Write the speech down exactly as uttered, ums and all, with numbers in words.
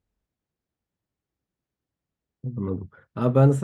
Anladım. Abi ben de